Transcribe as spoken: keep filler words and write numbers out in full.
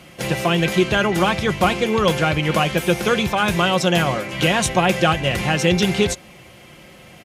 To find the kit that'll rock your bike and world, driving your bike up to thirty-five miles an hour. gas bike dot net has engine kits.